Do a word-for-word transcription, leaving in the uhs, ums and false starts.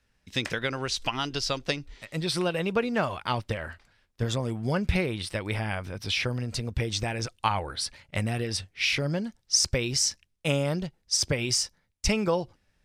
You think they're going to respond to something? And just to let anybody know out there, there's only one page that we have that's a Sherman and Tingle page. That is ours. And that is Sherman space and space Tingle.